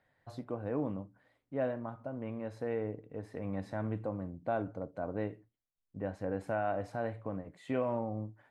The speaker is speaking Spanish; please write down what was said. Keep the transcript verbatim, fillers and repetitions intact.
básicos de uno. Y además también ese, ese- en ese ámbito mental, tratar de, de hacer esa, esa desconexión,